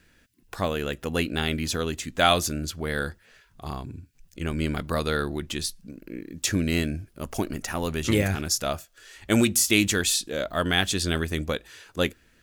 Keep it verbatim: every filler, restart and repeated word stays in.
probably like the late nineties, early two thousands, where, um, you know, me and my brother would just tune in appointment television yeah. kind of stuff. And we'd stage our, uh, our matches and everything. But like